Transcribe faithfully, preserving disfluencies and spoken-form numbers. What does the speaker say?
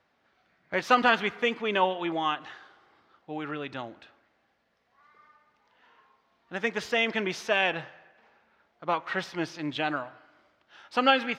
Right? Sometimes we think we know what we want, but we really don't. And I think the same can be said about Christmas in general. Sometimes we